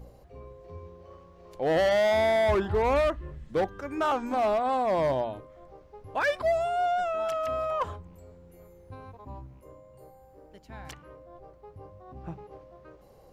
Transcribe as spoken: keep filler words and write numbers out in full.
오 이걸? 너 끝나 인마. 아이고